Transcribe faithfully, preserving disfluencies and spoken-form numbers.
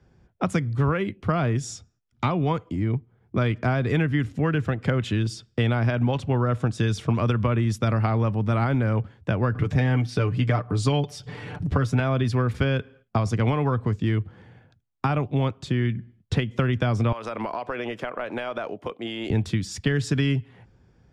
That's a great price. I want you. Like, I had interviewed four different coaches, and I had multiple references from other buddies that are high level that I know that worked with him. So he got results. The personalities were a fit. I was like, I want to work with you. I don't want to take thirty thousand dollars out of my operating account right now. That will put me into scarcity.